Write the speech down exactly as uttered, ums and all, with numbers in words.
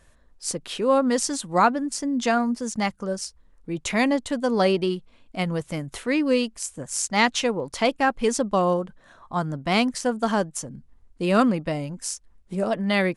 secure Missus Robinson Jones's necklace, return it to the lady, and within three weeks the snatcher will take up his abode on the banks of the Hudson, the only banks, the ordinary